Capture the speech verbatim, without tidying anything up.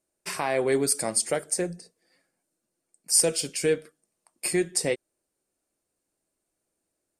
If the highway was constructed, such a trip could take